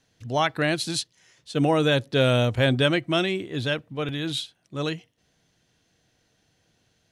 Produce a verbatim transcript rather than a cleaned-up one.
Block grants, this some more of that uh, pandemic money. Is that what it is, Lily?